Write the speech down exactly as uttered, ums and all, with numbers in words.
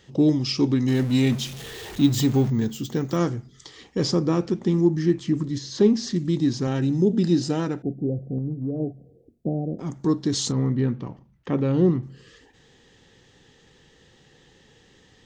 como sobre meio ambiente e desenvolvimento sustentável, essa data tem o objetivo de sensibilizar e mobilizar a população mundial para a proteção ambiental. Cada ano,